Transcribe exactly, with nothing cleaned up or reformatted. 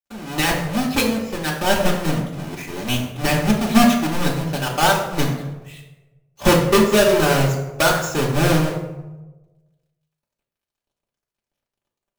نزدیک این سه نفر هم نمیتونه باشه، یعنی نزدیک هیچ کدوم از این سه نفر نمیتونه باشه. خب بگذاریم از بحث ما